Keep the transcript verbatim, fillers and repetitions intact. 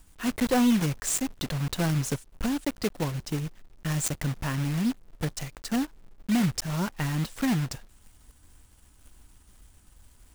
I could only accept it on terms of perfect equality as a companion, protector, mentor, and friend.